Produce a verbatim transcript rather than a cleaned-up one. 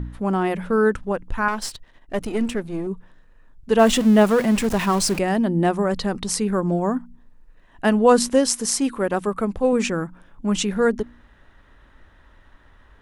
when I had heard what passed at the interview, that I should never enter the house again and never attempt to see her more? And was this the secret of her composure when she heard the